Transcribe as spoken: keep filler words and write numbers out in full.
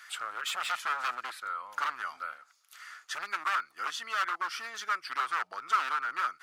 저 열심히 실수하는 사람들이 있어요. 그럼요. 네. 재밌는 건 열심히 하려고 쉬는 시간 줄여서 먼저 일어나면